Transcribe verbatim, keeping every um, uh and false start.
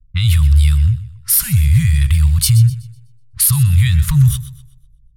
永宁岁月流金，宋韵风华。